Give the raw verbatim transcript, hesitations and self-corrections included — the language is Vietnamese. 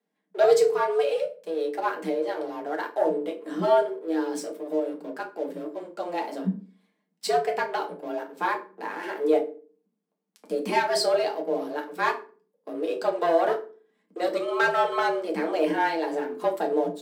Đối với chứng khoán Mỹ thì các bạn thấy rằng là nó đã ổn định hơn nhờ sự phục hồi của các cổ phiếu công, công nghệ rồi. Trước cái tác động của lạm phát đã hạ nhiệt. Thì theo cái số liệu của lạm phát của Mỹ công bố đó, nếu tính month on month thì tháng mười hai là giảm không phẩy một